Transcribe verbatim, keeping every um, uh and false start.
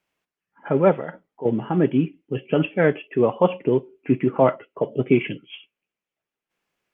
However, Gul Mohammadi was transferred to a hospital due to heart complications.